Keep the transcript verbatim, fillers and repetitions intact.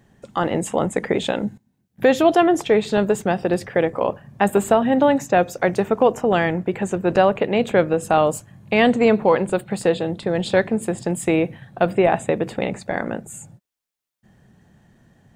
on insulin secretion. Visual demonstration of this method is critical, as the cell handling steps are difficult to learn because of the delicate nature of the cells and the importance of precision to ensure consistency of the assay between experiments.